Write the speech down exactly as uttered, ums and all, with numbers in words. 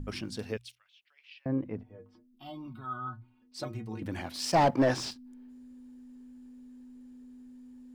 emotions. It hits frustration, it hits anger. Some people even have sadness.